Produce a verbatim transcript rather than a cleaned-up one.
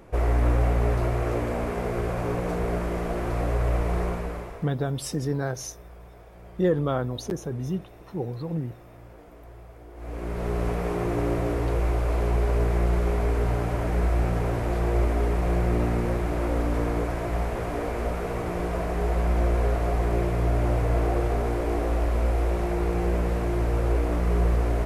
Madame Césénas, et elle m'a annoncé sa visite pour aujourd'hui.